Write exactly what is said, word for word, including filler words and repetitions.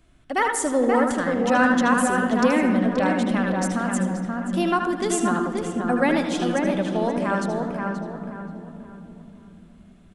About Civil War time, John Jossi, a dairyman of Dodge County, Wisconsin, came up with this novelty, a rennet cheese made of whole cow's milk.